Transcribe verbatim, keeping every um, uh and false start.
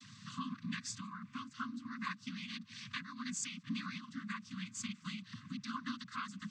The home next door, both homes were evacuated. Everyone is safe and they were able to evacuate safely. We don't know the cause of the